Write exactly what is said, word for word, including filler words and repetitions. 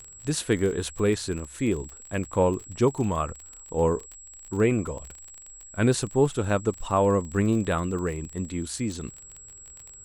This figure is placed in a field and called Jokumar, or rain god, and is supposed to have the power of bringing down the rain in due season.